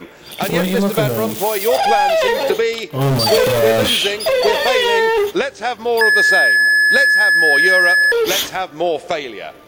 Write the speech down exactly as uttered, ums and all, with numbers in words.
And yet, Mister Van Rompuy, your plan seems to be, oh we're, we're losing, we're failing, let's have more of the same. Let's have more Europe, let's have more failure.